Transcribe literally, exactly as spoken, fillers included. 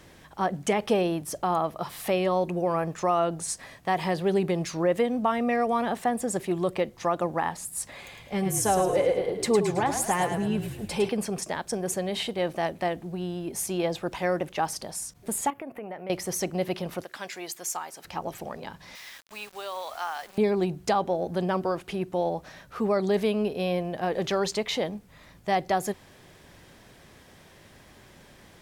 Uh, decades of a failed war on drugs that has really been driven by marijuana offenses, if you look at drug arrests. And, and so, so uh, to address that, that, we've taken some steps in this initiative that, that we see as reparative justice. The second thing that makes this significant for the country is the size of California. We will uh, nearly double the number of people who are living in a, a jurisdiction that doesn't